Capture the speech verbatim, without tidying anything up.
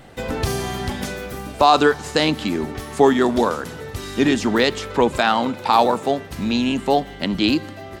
Father, thank you for your word. It is rich, profound, powerful, meaningful, and deep.